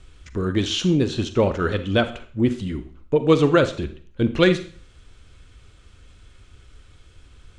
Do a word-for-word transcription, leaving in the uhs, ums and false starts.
as soon as his daughter had left with you, but was arrested and placed